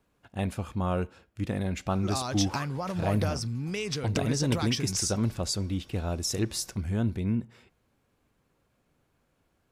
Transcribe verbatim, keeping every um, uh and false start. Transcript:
einfach mal wieder in ein spannendes Buch reinhören. Und eine seiner Blinkist-Zusammenfassungen, die ich gerade selbst am Hören bin,